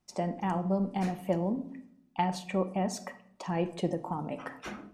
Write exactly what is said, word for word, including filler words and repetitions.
an album and a film, Astro-esque, tied to the comic.